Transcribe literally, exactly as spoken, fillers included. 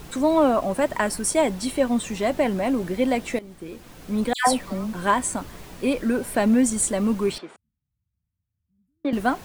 souvent euh, en fait associées à différents sujets pêle-mêle au gré de l'actualité, migration, race et le fameux islamo-gauchisme. deux mille vingt,